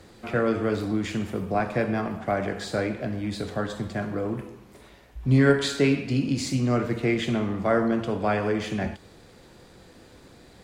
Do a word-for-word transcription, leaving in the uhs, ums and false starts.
Ontario's resolution for the Blackhead Mountain Project site and the use of Heart's Content Road. New York State D E C notification of environmental violation activity.